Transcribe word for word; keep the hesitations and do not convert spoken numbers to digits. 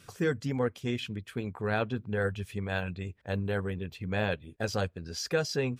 clear demarcation between grounded narrative humanity and narrated humanity. As I've been discussing,